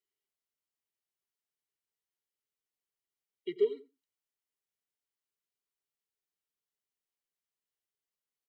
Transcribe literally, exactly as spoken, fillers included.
¿Y tú?